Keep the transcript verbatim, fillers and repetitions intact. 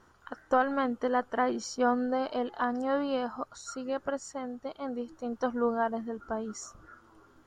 Actualmente la tradición de el Año Viejo sigue presente en distintos lugares del país.